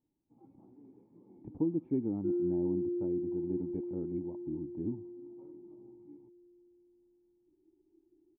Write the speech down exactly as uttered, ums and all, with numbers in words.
To pull the trigger on it now and decide is a little bit early what we will do.